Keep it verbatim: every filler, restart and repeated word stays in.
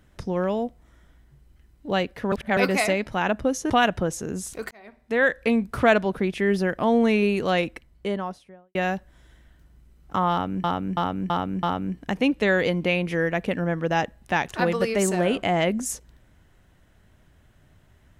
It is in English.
plural, like correct way okay. to say platypuses. Platypuses. Okay. They're incredible creatures. They're only like in Australia. Um, um, um, um, um, I think they're endangered. I can't remember that factoid, but they so. lay eggs.